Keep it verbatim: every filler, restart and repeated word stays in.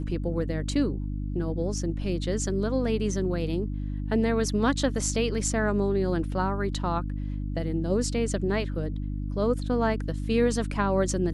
people were there too, nobles and pages and little ladies in waiting, and there was much of the stately ceremonial and flowery talk that in those days of knighthood clothed alike the fears of cowards and the